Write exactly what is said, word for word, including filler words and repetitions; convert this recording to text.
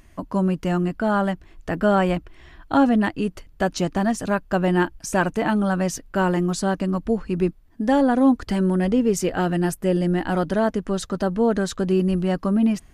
komiteonge kaale ta gaaje, avena it tatsetanes rakkavena sarte anglaves kaalengo saakengo puhhibi. Dalla ronktemmune divisi avenastellimme arot raatiposkota bodosko diinibia kominist.